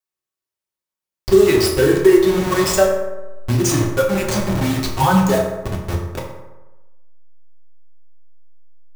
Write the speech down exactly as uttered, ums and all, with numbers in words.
Today is Thursday, January seventh, and this is W T V Reads On Deck.